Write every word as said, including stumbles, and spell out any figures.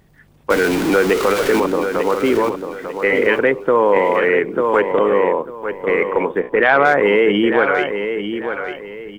Bueno, no desconocemos los, los motivos, eh, el resto eh, fue todo eh, como se esperaba, eh, y bueno, y, y bueno, y,